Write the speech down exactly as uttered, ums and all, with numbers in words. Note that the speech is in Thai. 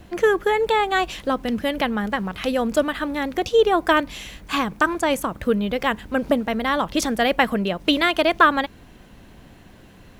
คือเพื่อนแกไงเราเป็นเพื่อนกันมาตั้งแต่มัธยมจนมาทำงานก็ที่เดียวกันแถมตั้งใจสอบทุนนี้ด้วยกันมันเป็นไปไม่ได้หรอกที่ฉันจะได้ไปคนเดียวปีหน้าแกได้ตามมา